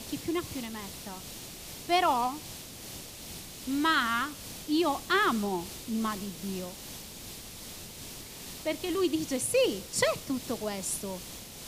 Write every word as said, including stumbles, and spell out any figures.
chi più ne ha più ne metta. Però, ma io amo il ma di Dio. Perché lui dice sì, c'è tutto questo,